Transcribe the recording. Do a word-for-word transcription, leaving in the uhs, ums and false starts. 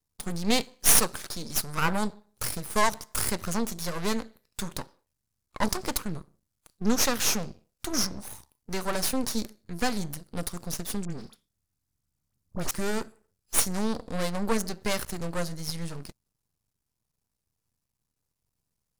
entre guillemets, socles, qui sont vraiment très fortes, très présentes et qui reviennent tout le temps. En tant qu'être humain, nous cherchons toujours des relations qui valident notre conception du monde. Parce que sinon, on a une angoisse de perte et une angoisse de désillusion.